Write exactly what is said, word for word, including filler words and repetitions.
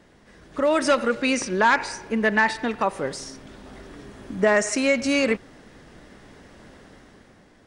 Crores of rupees lapse in the national coffers. The C A G